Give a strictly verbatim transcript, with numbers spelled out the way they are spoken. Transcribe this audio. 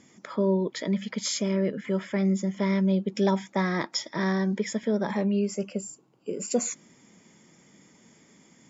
pulled, and if you could share it with your friends and family, we'd love that, um, because I feel that her music is it's just